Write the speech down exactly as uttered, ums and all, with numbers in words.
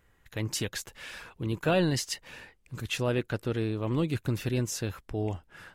контекст. Уникальность, как человек, который во многих конференциях по